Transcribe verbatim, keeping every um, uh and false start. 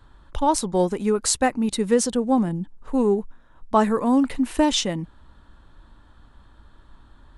possible that you expect me to visit a woman who, by her own confession,